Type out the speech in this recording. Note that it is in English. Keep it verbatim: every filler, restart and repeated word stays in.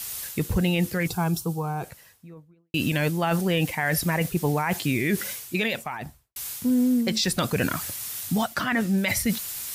you're putting in three times the work, you're really, you know, lovely and charismatic, people like you, you're going to get fired. Mm. It's just not good enough. What kind of message